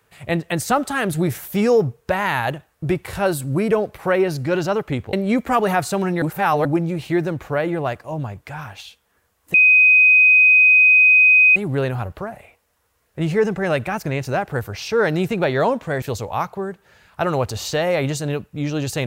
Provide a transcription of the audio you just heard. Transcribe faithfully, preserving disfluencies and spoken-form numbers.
And, and sometimes we feel bad because we don't pray as good as other people. And you probably have someone in your family, when you hear them pray, you're like, oh my gosh, they really know how to pray. And you hear them pray like, God's gonna answer that prayer for sure. And then you think about your own prayer, you feel so awkward. I don't know what to say. I just ended up usually just saying,